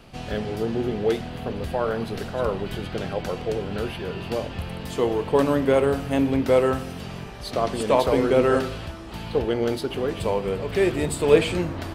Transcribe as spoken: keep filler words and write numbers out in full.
And we're removing weight from the far ends of the car, which is going to help our polar inertia as well. So we're cornering better, handling better, stopping, stopping better. better. It's a win-win situation. It's all good. Okay, the installation